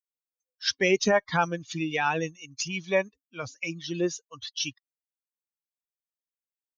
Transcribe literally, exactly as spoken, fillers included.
Später kamen Filialen in Cleveland, Los Angeles und Chicago.